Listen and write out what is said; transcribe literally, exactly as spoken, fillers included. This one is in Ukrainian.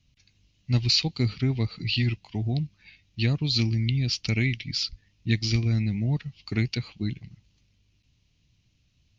На високих гривах гір кругом яру зеленіє старий ліс, як зелене море, вкрите хвилями.